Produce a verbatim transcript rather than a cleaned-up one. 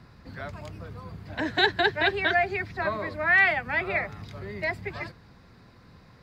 Right here, right here, photographers, where I am, right here. Best pictures.